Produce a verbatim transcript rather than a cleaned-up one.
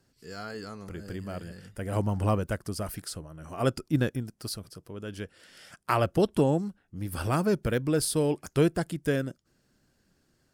Ja, áno, pri, primárne. Hej, hej. Tak ja ho mám v hlave takto zafixovaného. Ale to, iné, iné, to som chcel povedať, že ale potom mi v hlave preblesol, a to je taký ten